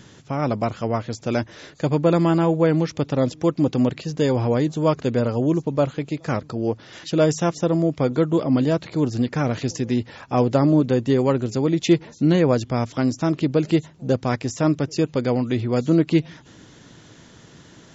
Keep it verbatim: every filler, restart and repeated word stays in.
فعاله برخه واخیستله. که په بله معنا ووایو موږ په ترانسپورت متمرکز د یو هوایي ځواک د بیارغولو په برخه کې کار کوو چې له ایساف سره مو په ګډو عملیاتو کې ورځنی کار اخیستی دی او دا مو د دې وړ ګرځولي چې نه یوازې په افغانستان کې بلکې د پاکستان په څیر په ګاونډیو هیوادونو کې